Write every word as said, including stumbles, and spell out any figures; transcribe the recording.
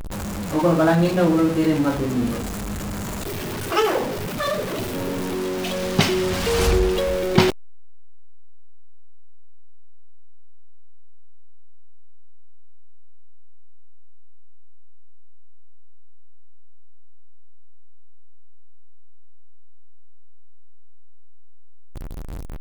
ඔයගොල්ලෝ බලන් ඉන්න ඔයගොල්ලෝ තේරෙන්නේ මොකක්ද වෙන්නේ.